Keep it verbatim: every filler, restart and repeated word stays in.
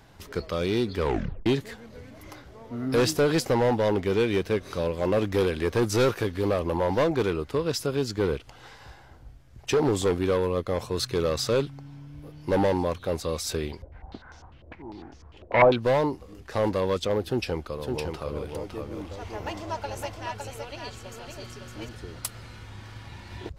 Կտայի գիրք Այստեղից նման բան գրել, եթե կարողանար գրել, եթե ձեռքը գնար նման բան գրելու, թող այստեղից գրել։ Չեմ ուզում վիրավորական խոսքեր ասել, նման մարդկանց ասցեին։ Այլ բան, քան դավաճանություն չեմ կարող ընդհանրել։